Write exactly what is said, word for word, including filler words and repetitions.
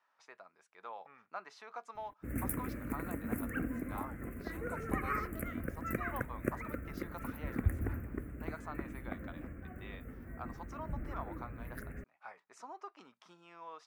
してたんですけど、うん、なんで就活もマスコミしか考えてなかったんですが、就活と同じ時期に卒業論文、マスコミって就活早いじゃないですか。大学さんねん生ぐらいからやってて、あの卒論のテーマも考え出したんですね、はい、でその時に金融を